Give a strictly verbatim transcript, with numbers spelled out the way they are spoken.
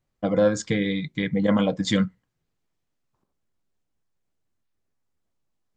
La verdad es que, que me llaman la atención.